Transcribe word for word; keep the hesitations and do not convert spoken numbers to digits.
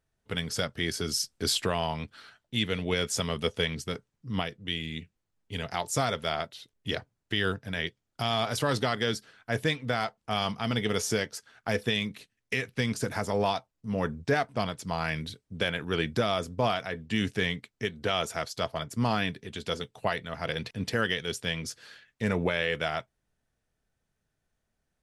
opening set piece is is strong, even with some of the things that might be, you know, outside of that. Yeah, Fear, an eight. Uh, as far as God goes, I think that um, I'm going to give it a six. I think it thinks it has a lot more depth on its mind than it really does, but I do think it does have stuff on its mind. It just doesn't quite know how to in- interrogate those things in a way that